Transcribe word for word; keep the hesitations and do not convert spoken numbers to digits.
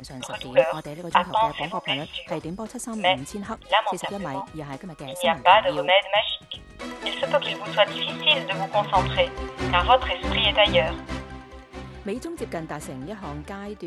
上十點，我哋呢個鐘頭嘅廣播頻率係點波七三五千赫，四十一米，以下係今日嘅新聞提要。Il se peut qu'il vous soit difficile de vous concentrer, car votre esprit est ailleurs. 美中接近達成一項階段